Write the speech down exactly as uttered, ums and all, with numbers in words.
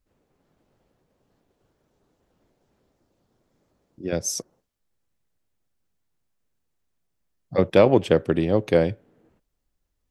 Yes. Oh, Double Jeopardy, okay.